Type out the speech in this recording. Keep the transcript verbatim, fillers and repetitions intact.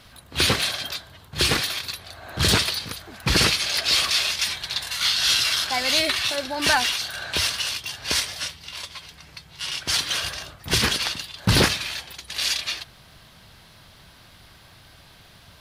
ใส่ไปดิเติมผมแบบ